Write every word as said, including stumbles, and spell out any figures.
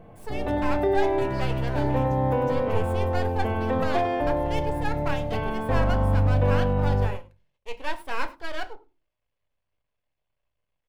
Swift after midlight रहले जे बेसी बरखक निर्माण अपने दिशा पानी के रिसावक समाधान भ जाए एकरा साफ करब